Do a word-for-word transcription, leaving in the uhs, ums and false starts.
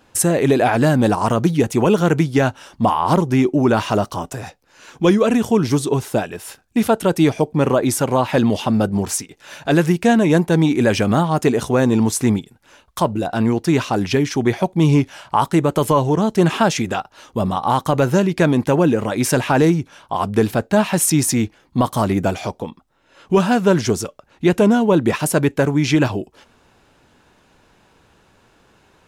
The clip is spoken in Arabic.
وسائل الإعلام العربية والغربية مع عرض أولى حلقاته. ويؤرخ الجزء الثالث لفترة حكم الرئيس الراحل محمد مرسي الذي كان ينتمي إلى جماعة الإخوان المسلمين قبل أن يطيح الجيش بحكمه عقب تظاهرات حاشدة، وما أعقب ذلك من تولي الرئيس الحالي عبد الفتاح السيسي مقاليد الحكم. وهذا الجزء يتناول بحسب الترويج له